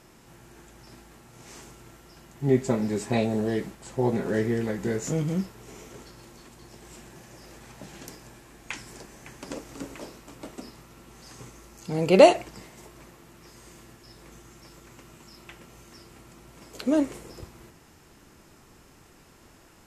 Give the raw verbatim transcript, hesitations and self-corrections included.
You need something just hanging right, holding it right here like this. Mm-hmm. Want to get it? Come on.